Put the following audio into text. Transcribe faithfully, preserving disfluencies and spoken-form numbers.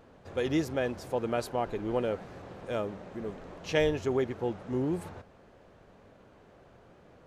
But it is meant for the mass market. We want to uh, you know, change the way people move.